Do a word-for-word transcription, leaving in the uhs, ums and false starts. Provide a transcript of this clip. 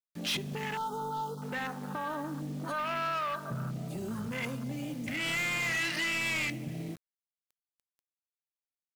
Ship it all the way back home. Oh, you make me dizzy.